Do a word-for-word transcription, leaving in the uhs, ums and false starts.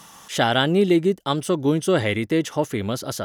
शारांनी लेगीत आमचो गोंयचो हॅरितेज हो फेमस आसा.